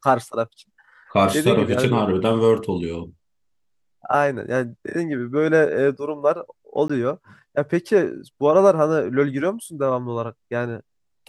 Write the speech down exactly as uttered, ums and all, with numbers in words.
karşı taraf için. Karşı Dediğin taraf gibi için yani harbiden Word oluyor. aynen yani dediğin gibi böyle e, durumlar oluyor. Ya peki bu aralar hani LoL giriyor musun devamlı olarak? Yani